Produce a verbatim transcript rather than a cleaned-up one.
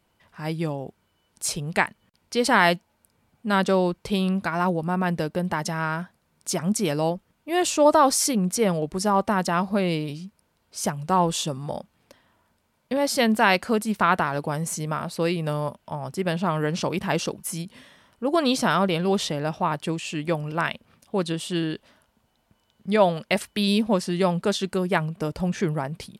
还有情感。接下来那就听嘎啦我慢慢的跟大家讲解咯。因为说到信件，我不知道大家会想到什么，因为现在科技发达的关系嘛，所以呢、哦、基本上人手一台手机，如果你想要联络谁的话，就是用 Line 或者是用 F B 或是用各式各样的通讯软体。